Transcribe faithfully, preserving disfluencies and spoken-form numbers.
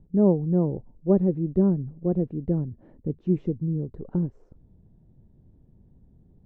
No, no, what have you done, what have you done, that you should kneel to us?